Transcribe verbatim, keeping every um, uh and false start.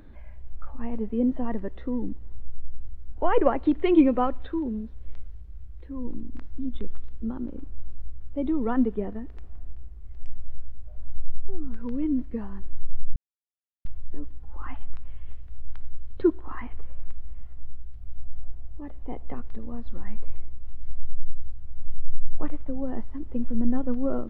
Quiet as the inside of a tomb. Why do I keep thinking about tombs? Tombs, Egypt, mummies. They do run together. Oh, the wind's gone. So quiet. Too quiet. What if that doctor was right? What if there were something from another world